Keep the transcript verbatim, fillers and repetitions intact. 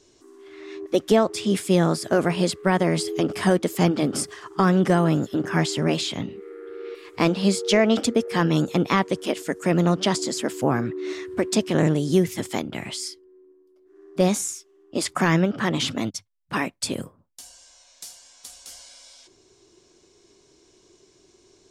The guilt he feels over his brothers and co-defendants' ongoing incarceration, and his journey to becoming an advocate for criminal justice reform, particularly youth offenders. This is Crime and Punishment, Part two.